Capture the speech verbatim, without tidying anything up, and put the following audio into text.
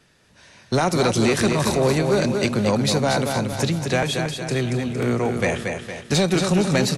Laten we dat liggen, dan gooien we een economische waarde van drieduizend triljoen euro weg. Er zijn natuurlijk genoeg mensen